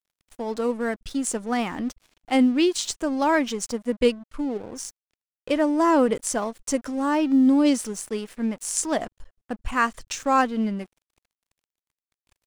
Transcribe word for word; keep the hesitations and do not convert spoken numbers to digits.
over a piece of land and reached the largest of the big pools, it allowed itself to glide noiselessly from its slip, a path trodden in the